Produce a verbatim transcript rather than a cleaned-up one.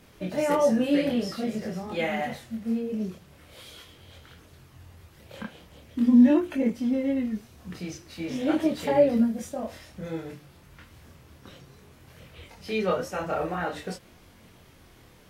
They are really inquisitive, aren't yeah. they? Just really. Look at you. She's she's your little tail never stops. Mm. She's what stands out of a mile because